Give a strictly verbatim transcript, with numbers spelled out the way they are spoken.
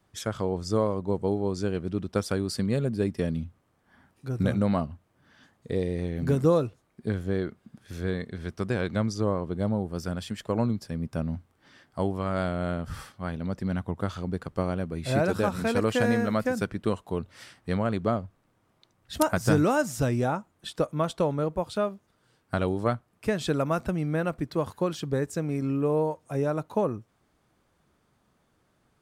שחרוף, זוהר ארגוב, אהובה עוזריה ודודו טסה היו עושים ילד, זה הייתי אני. גדול. נאמר. גדול. ואתה יודע, גם זוהר וגם אהובה, זה אנשים שכבר לא נמצאים איתנו. אהובה, וואי, למדתי ממנה כל כך הרבה כפר עליה באישית, אתה יודע, שלוש שנים למדתי את זה פיתוח קול. היא אמרה לי, בר. שמע, זה לא הזיה, מה שאתה אומר פה עכשיו? על אהובה? כן, שלמדת ממנה פיתוח קול, שבעצם היא לא היה לה קול.